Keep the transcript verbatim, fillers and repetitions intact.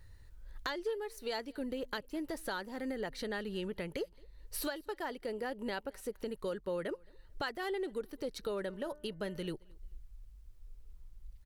Alzheimer's వ్యాధికుండే అత్యంత సాధారణ లక్షణాలు ఏమిటంటే, స్వల్పకాలికంగా జ్ఞాపకశక్తిని కోల్పోవడం, పదాలను గుర్తు తెచ్చుకోవడంలో ఇబ్బందులు.